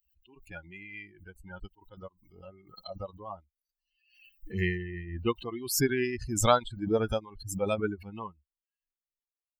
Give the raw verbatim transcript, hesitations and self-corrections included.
טורקיה, בעצם מיעת הטורק עד ארדואן. דוקטור יוסירי חיזרן שדיבר איתנו על חיזבאללה בלבנון.